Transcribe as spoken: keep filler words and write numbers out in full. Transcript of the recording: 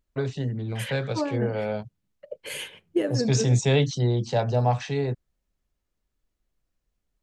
le film. Ils l'ont fait parce que, Voilà, euh, il y parce avait que c'est une besoin. série qui, qui a bien marché.